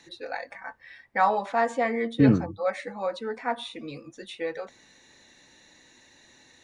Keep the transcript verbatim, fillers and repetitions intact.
剧来看，然后我发现日剧很多时候就是它取名字取的都